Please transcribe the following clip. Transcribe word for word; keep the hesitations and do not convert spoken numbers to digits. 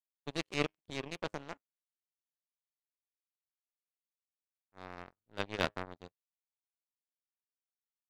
तुझे खीर खीर नहीं पसंद ना? हाँ, लग ही रहा था मुझे।